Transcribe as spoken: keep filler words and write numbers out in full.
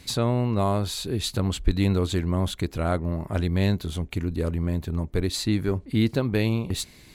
Então, nós estamos pedindo aos irmãos que tragam alimentos, um quilo de alimento não perecível, e também